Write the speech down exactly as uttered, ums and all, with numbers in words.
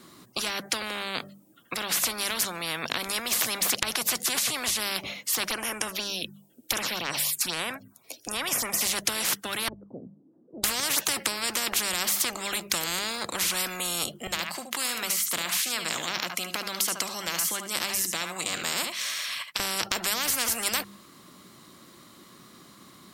ja tomu proste nerozumiem a nemyslím si, aj keď sa teším, že second-handový trh rastie, nemyslím si, že to je v poriadku. Dôležité je povedať, že rastie kvôli tomu, že my nakupujeme strašne veľa a tým pádom sa toho následne aj zbavujeme a, a veľa z nás nenakupujeme